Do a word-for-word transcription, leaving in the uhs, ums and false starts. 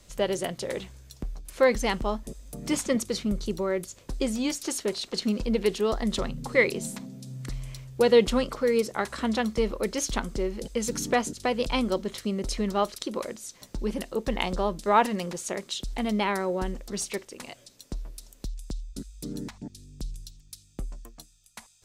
that is entered. For example, distance between keyboards is used to switch between individual and joint queries. Whether joint queries are conjunctive or disjunctive is expressed by the angle between the two involved keyboards, with an open angle broadening the search and a narrow one restricting it.